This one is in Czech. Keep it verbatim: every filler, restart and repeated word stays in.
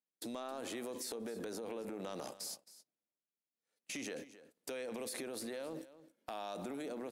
má život v sobě bez ohledu na nás. Čiže to je obrovský rozdíl. A druhý obrovský